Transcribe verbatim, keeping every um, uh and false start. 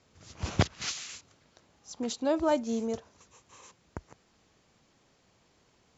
смешной владимир